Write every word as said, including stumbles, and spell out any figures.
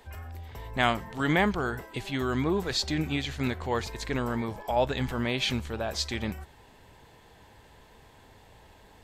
Now remember, if you remove a student user from the course, it's going to remove all the information for that student